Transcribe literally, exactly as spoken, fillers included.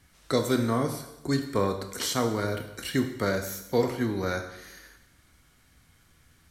Gofynnodd gwybod llawer rhywbeth o rhywle.